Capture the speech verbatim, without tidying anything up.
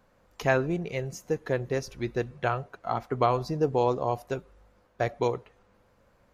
Calvin ends the contest with a dunk after bouncing the ball off the backboard.